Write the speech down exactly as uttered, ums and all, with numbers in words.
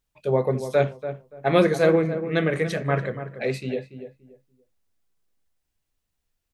te voy a contestar. Además de que sea algo en- una emergencia, marca, ahí sí ya.